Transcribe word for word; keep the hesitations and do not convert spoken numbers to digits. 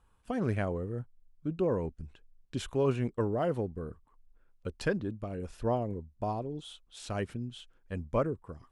Finally, however, the door opened, disclosing a rival burg, attended by a throng of bottles, siphons, and butter crocks.